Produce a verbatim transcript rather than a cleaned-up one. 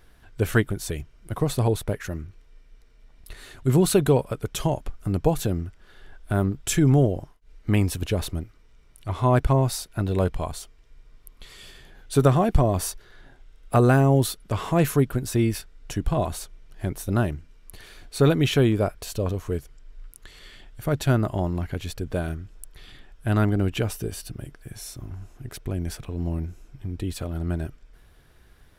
the frequency across the whole spectrum. We've also got at the top and the bottom um, two more means of adjustment, a high pass and a low pass. So the high pass allows the high frequencies to pass, hence the name. So let me show you that to start off with. If I turn that on like I just did there, and I'm going to adjust this to make this, I'll explain this a little more in, in detail in a minute.